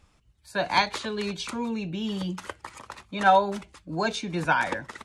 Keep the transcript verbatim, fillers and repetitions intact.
to actually truly be, you know, what you desire.